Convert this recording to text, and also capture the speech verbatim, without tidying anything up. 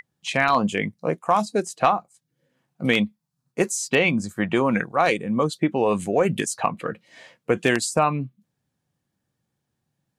challenging. Like, CrossFit's tough. I mean, it stings if you're doing it right, and most people avoid discomfort. But there's some